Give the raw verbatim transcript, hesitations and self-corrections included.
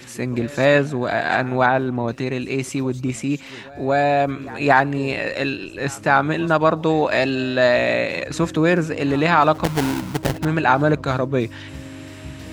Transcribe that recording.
سنجل فاز وانواع المواتير الاي سي والدي سي. ويعني استعملنا برضو السوفت ويرز اللي ليها علاقة بتتميم الاعمال الكهربية.